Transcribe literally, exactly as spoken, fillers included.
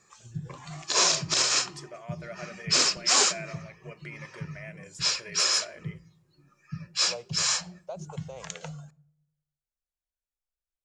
to the author, how do they explain that on like what being a good man is in today's society? Like, that's the thing.